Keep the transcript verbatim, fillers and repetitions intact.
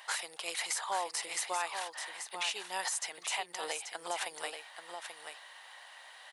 Finn gave his all to his wife, and she nursed him tenderly and lovingly.